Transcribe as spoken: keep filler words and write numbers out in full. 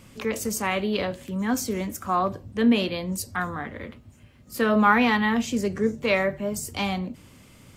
secret society of female students called the Maidens are murdered. So Mariana, she's a group therapist, and